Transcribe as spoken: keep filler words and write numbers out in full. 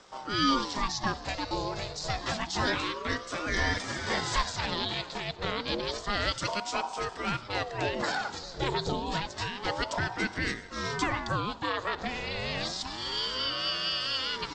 All dressed up in the morning sun and a train into the earth. There's a silent man in his fur to the top to grab the place. There has always been a fraternity to record the happy